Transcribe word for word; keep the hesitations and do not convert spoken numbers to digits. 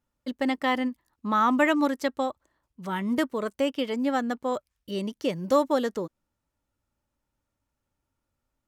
വിൽപ്പനക്കാരൻ മാമ്പഴം മുറിച്ചപ്പോ വണ്ട് പുറത്തേക്ക് ഇഴഞ്ഞു വന്നപ്പോ എനിക്ക് എന്തോ പോലെ തോന്നി.